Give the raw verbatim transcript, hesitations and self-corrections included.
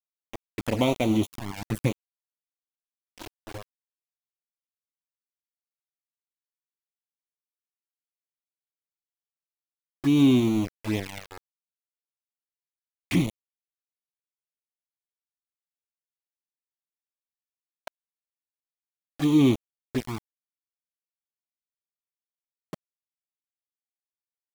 diterbangkan justru. Hmm, ya. Hmm.